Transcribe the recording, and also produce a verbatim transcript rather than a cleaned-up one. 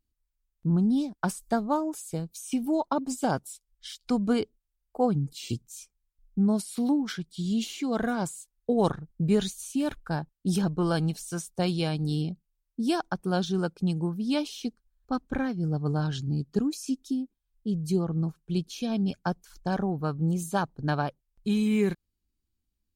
Мне оставался всего абзац, чтобы кончить. Но слушать еще раз ор берсерка я была не в состоянии. Я отложила книгу в ящик, поправила влажные трусики и, дернув плечами от второго внезапного «Ир!»,